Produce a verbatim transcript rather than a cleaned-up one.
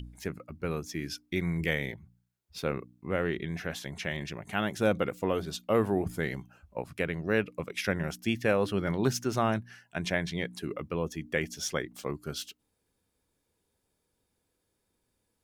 abilities in game. So very interesting change in mechanics there, but it follows this overall theme of getting rid of extraneous details within a list design and changing it to ability data slate focused.